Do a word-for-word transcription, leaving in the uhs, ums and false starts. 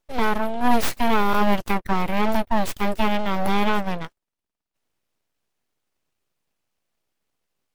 Larrungo euskara da bertako herrialdeko euskalkiaren aldaera dena.